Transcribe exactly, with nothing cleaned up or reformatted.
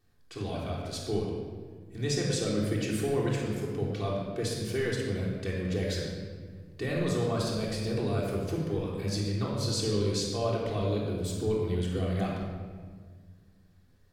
to life after sport. In this episode we feature former Richmond Football Club best and fairest winner Daniel Jackson. Dan was almost an accidental A F L footballer as he did not necessarily aspire to play elite level sport when he was growing up.